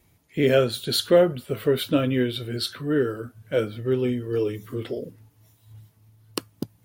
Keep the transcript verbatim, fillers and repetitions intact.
He has described the first nine years of his career as really, really brutal.